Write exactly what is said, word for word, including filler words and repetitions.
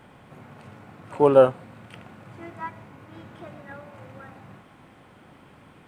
cooler. So that we can know what